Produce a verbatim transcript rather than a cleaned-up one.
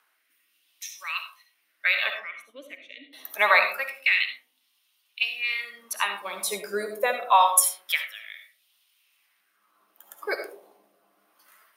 drop right across the whole section. I'm going to right click again, and I'm going to group them all together. Group.